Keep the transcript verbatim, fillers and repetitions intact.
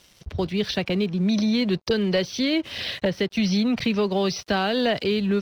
produire chaque année des milliers de tonnes d'acier. Cette usine, Krivogorostal, est le